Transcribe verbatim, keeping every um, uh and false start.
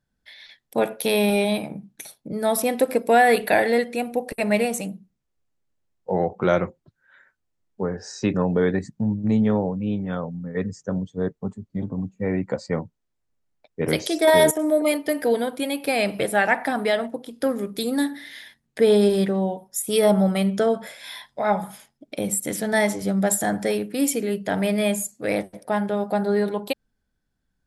porque no siento que pueda dedicarle el tiempo que merecen. Oh, claro. Pues sí, no, un bebé, neces- un niño o niña, un bebé necesita mucho, de- mucho tiempo, mucha dedicación. Pero Sé que ya este, es un momento en que uno tiene que empezar a cambiar un poquito rutina, pero sí, de momento, wow, este es una decisión bastante difícil y también es ver cuando, cuando Dios lo quiere.